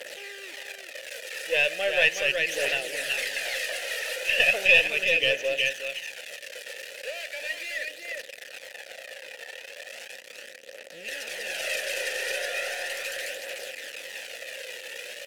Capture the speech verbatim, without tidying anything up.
Yeah, my yeah, right side, right side out. I only have my two guys left.